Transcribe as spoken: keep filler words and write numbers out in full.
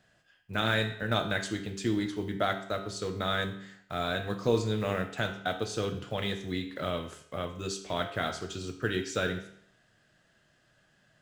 nine, or not next week, in two weeks, we'll be back with episode nine. Uh, and we're closing in on our tenth episode and twentieth week of, of this podcast, which is a pretty exciting